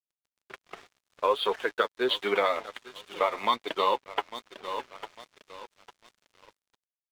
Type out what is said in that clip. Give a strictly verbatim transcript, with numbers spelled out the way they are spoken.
Also picked up this dude uh, about a month ago.